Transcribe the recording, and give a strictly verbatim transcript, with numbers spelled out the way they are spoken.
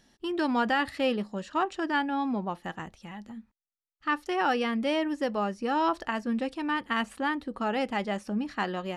این دو مادر خیلی خوشحال شدن و موافقت کردن. هفته آینده روز بازیافت، از اونجا که من اصلاً تو کارهای تجسمی خلاقیت